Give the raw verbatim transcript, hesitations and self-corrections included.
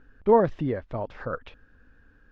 Dorothea felt hurt.